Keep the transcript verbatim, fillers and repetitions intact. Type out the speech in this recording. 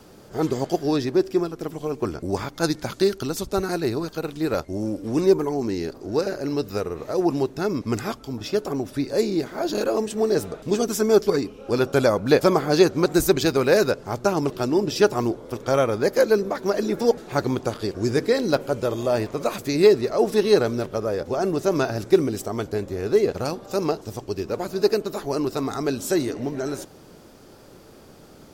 عنده حقوق وواجبات كما الاطراف الاخرى كلها، وحق هذه التحقيق لا سلطان عليه، هو يقرر اللي راه، والنيابه العموميه والمتضرر او المتهم من حقهم باش يطعنوا في اي حاجه يراهم مش مناسبه، مش ما تسميها تلعيب ولا التلاعب، لا، ثم حاجات ما تناسبش هذا ولا هذا، عطاهم القانون باش يطعنوا في القرار هذاك للمحكمه اللي فوق حاكم التحقيق. واذا كان لا قدر الله يتضح في هذه او في غيرها من القضايا وانه ثم الكلمه اللي استعملتها انت هذه راهو ثم تفقدات، اذا كان تضح وانه ثم عمل سيء ومبني على